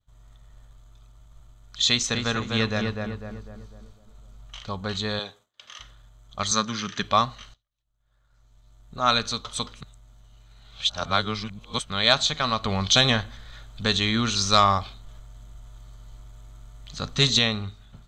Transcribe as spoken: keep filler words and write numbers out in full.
sześć serwerów jeden. To będzie aż za dużo typa. No ale co, co... No ja czekam na to łączenie. Będzie już za... Za tydzień.